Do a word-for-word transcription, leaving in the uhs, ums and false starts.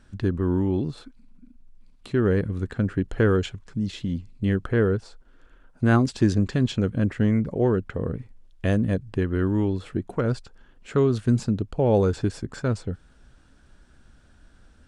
de Beruls, curé of the country parish of Clichy, near Paris, announced his intention of entering the oratory, and at de Beruls' request chose Vincent de Paul as his successor.